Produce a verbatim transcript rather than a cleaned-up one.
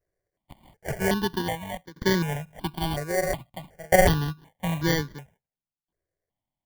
siendo todavía pequeña, se trasladó hasta Savannah, New Jersey.